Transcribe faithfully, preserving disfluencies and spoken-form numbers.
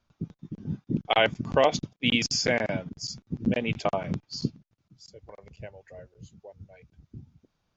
"I've crossed these sands many times," said one of the camel-drivers one night.